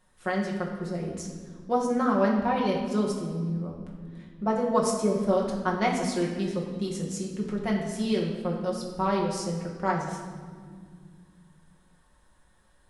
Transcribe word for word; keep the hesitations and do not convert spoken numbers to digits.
Frenzy for crusades was now entirely exhausted in Europe, but it was still thought a necessary piece of decency to pretend zeal for those pious enterprises.